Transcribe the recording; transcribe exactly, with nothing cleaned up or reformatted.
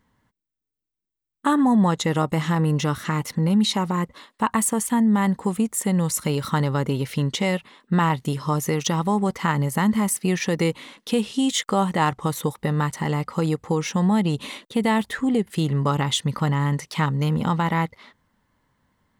اما ماجرا به همین جا ختم نمی شود و اساساً منکوویتس نسخه خانواده فینچر مردی حاضر جواب و طعنه‌زن تصویر شده که هیچگاه در پاسخ به متلک‌های پرشماری که در طول فیلم بارش می کنند کم نمی آورد